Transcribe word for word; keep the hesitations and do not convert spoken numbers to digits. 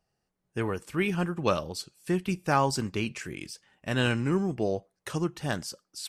There were three hundred wells, fifty thousand date trees, and an innumerable colored tents